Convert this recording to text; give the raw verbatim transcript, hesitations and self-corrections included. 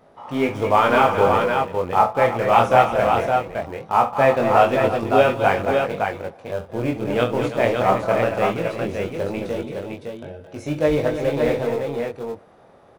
कि एक जुबान आप बोले, बोले आपका एक लिबास आप पहने, आपका एक अंदाज़े आप कायम रखें, पूरी दुनिया को उसका एहतराम करना चाहिए, करनी चाहिए, करनी चाहिए। किसी का ये हक नहीं है कि वो